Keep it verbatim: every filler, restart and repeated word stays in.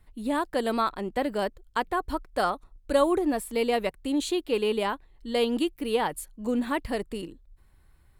ह्या कलमाअंतर्गत आता फक्त प्रौढ नसलेल्या व्यक्तींशी केलेल्या लैंगिक क्रियाच गुन्हा ठरतील.